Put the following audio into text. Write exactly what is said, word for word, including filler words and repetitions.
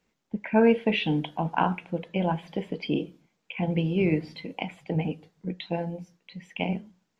The coefficient of output elasticity can be used to estimate returns to scale.